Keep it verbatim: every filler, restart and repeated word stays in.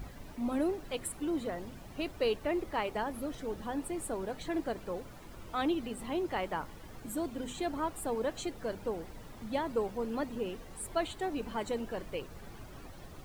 म्हणून एक्सक्लुजन हे पेटंट कायदा जो शोधांचे संरक्षण करतो आणि डिझाईन कायदा जो दृश्य भाग संरक्षित करतो या दोहोंमध्ये स्पष्ट विभाजन करते.